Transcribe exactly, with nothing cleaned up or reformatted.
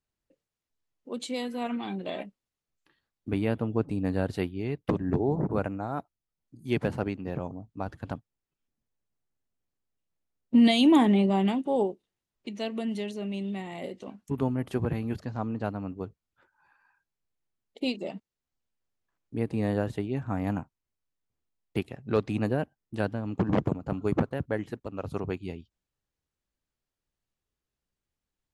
वो छह हजार मांग रहा है। भैया तुमको तीन हजार चाहिए तो लो, वरना ये पैसा भी नहीं दे रहा हूँ मैं, बात खत्म। नहीं मानेगा ना वो, इधर बंजर जमीन में आया है तो। तू दो मिनट चुप रहेंगी, उसके सामने ज़्यादा मत बोल। ठीक है। भैया तीन हजार चाहिए, हाँ या ना? ठीक है, लो तीन हजार। ज़्यादा हमको लूटो मत, हमको ही पता है बेल्ट से पंद्रह सौ रुपये की आई।